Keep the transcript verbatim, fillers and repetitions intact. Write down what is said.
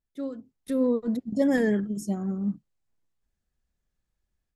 就就就真的不行。